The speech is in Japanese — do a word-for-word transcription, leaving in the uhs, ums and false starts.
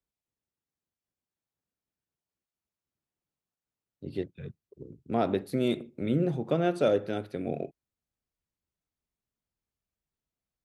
いけたり。まあ別にみんな他のやつは空いてなくても、